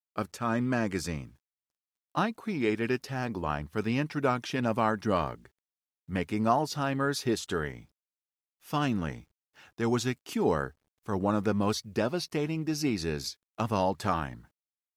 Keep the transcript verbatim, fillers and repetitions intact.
of Time magazine. I created a tagline for the introduction of our drug, making Alzheimer's history. Finally, there was a cure for one of the most devastating diseases of all time.